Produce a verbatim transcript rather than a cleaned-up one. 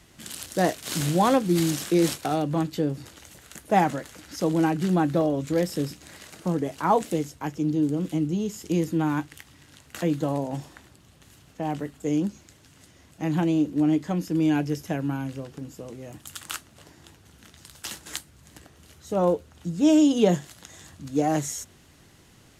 that one of these is a bunch of fabric. So when I do my doll dresses for the outfits, I can do them. And this is not a doll fabric thing. And honey, when it comes to me, I just tear my eyes open. So yeah. So yay. Yes.